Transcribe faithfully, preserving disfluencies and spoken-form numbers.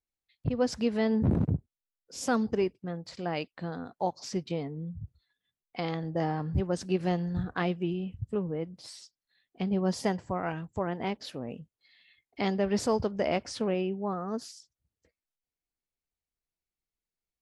He was given some treatment like uh, oxygen, and um, he was given I V fluids, and he was sent for, a, for an x-ray. And the result of the x-ray was